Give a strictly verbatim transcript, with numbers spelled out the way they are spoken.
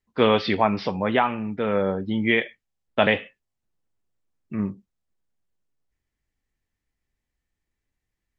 哥喜欢什么样的音乐的嘞？嗯